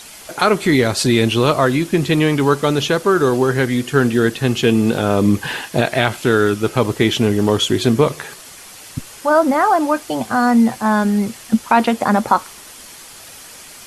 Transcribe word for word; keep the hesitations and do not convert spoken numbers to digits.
Out of curiosity, Angela, are you continuing to work on the Shepherd, or where have you turned your attention um, after the publication of your most recent book? Well, now I'm working on um, a project on Apocrypha.